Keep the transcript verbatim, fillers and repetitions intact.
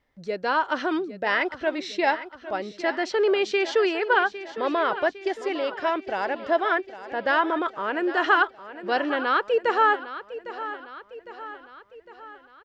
यदा अहं ब्याङ्क् प्रविश्य पञ्चदश निमेषेषु एव मम अपत्यस्य लेखां प्रारब्धवान् तदा मम आनन्दः वर्णनातीतः।